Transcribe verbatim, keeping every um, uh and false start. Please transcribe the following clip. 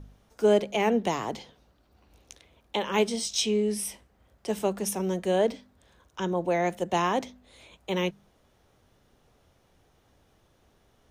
good and bad. And I just choose to focus on the good. I'm aware of the bad, and I